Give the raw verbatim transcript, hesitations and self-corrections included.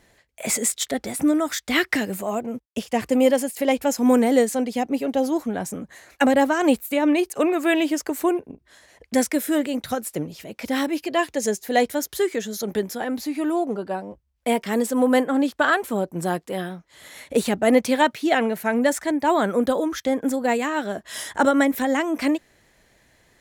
Es ist stattdessen nur noch stärker geworden. Ich dachte mir, das ist vielleicht was Hormonelles und ich habe mich untersuchen lassen. Aber da war nichts, die haben nichts Ungewöhnliches gefunden. Das Gefühl ging trotzdem nicht weg. Da habe ich gedacht, es ist vielleicht was Psychisches und bin zu einem Psychologen gegangen. Er kann es im Moment noch nicht beantworten, sagt er. Ich habe eine Therapie angefangen, das kann dauern, unter Umständen sogar Jahre. Aber mein Verlangen kann nicht...